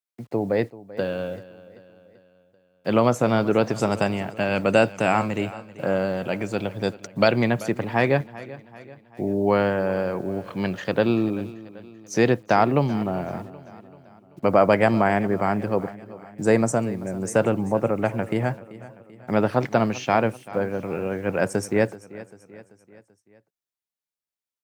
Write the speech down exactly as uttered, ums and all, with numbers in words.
وبقيت اللي هو مثلًا أنا دلوقتي في سَنة تانية آآ بدأت أعمل إيه، آآ الأجازة اللي فاتت بارمي نَفْسي في الحاجة و وخ من خلال سير التعلُّم بابقى باجمّع يعني بيبقى عندي خبرة، زي مثلًا م مثال المبادرة اللي إحنا فيها، أنا دخلت أنا مش عارف غير غير أساسيات